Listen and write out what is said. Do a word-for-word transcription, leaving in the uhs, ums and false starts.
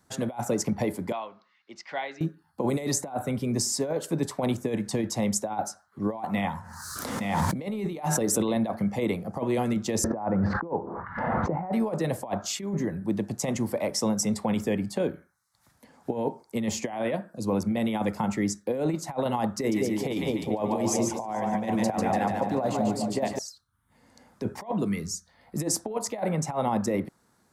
of athletes compete for gold. It's crazy, but we need to start thinking the search for the twenty thirty-two team starts right now. Now, many of the athletes that will end up competing are probably only just starting school. So how do you identify children with the potential for excellence in twenty thirty-two? Well, in Australia, as well as many other countries, early talent I D is key to why we see higher in the medal tally than our population would suggest. The problem is, is that sports scouting and talent I D